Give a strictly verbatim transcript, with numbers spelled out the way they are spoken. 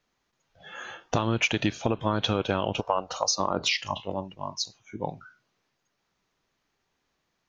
Damit steht die volle Breite der Autobahntrasse als Start- oder Landebahn zur Verfügung.